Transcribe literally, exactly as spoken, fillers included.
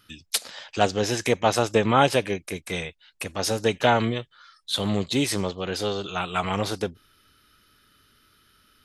Las veces que pasas de marcha, que, que, que, que pasas de cambio, son muchísimas, por eso la, la mano se te